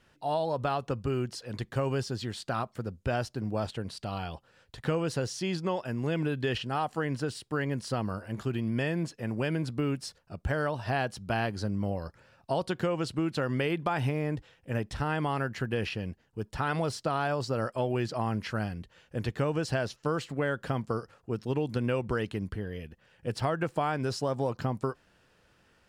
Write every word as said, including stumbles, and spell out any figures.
all about the boots, and Tecovas is your stop for the best in Western style. Tecovas has seasonal and limited edition offerings this spring and summer, including men's and women's boots, apparel, hats, bags, and more. All Tecovas boots are made by hand in a time-honored tradition with timeless styles that are always on trend. And Tecovas has first wear comfort with little to no break-in period. It's hard to find this level of comfort.